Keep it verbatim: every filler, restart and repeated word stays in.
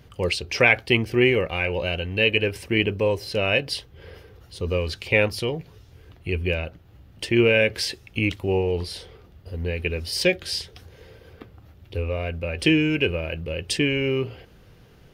or subtracting three, or I will add a negative three to both sides. So those cancel. You've got two x equals a negative six. Divide by two, divide by two.